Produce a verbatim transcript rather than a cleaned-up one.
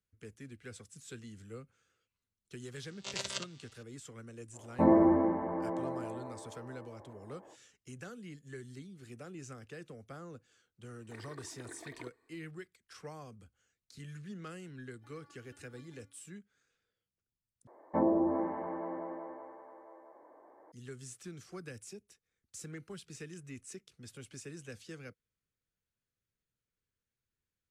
répété depuis la sortie de ce livre-là qu'il n'y avait jamais personne qui a travaillé sur la maladie de Lyme à Plum Island, dans ce fameux laboratoire-là. Et dans les, le livre et dans les enquêtes, on parle d'un, d'un genre de scientifique, là, Eric Traub, qui est lui-même le gars qui aurait travaillé là-dessus. Il l'a visité une fois d'Atite, puis c'est même pas un spécialiste d'éthique, mais c'est un spécialiste de la fièvre.